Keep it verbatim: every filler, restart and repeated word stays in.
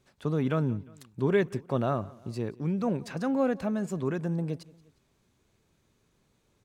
저도 이런 노래 듣거나 이제 운동 자전거를 타면서 노래 듣는 게